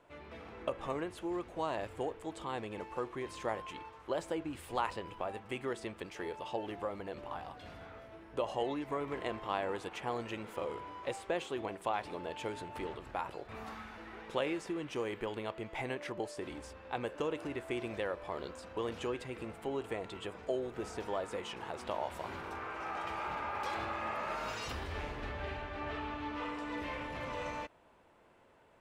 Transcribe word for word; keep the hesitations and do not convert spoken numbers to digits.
Opponents will require thoughtful timing and appropriate strategy, lest they be flattened by the vigorous infantry of the Holy Roman Empire. The Holy Roman Empire is a challenging foe, especially when fighting on their chosen field of battle. Players who enjoy building up impenetrable cities and methodically defeating their opponents will enjoy taking full advantage of all this civilization has to offer.